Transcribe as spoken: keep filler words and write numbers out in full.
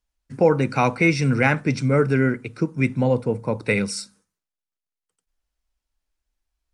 Report a Caucasian rampage murderer equipped with Molotov cocktails.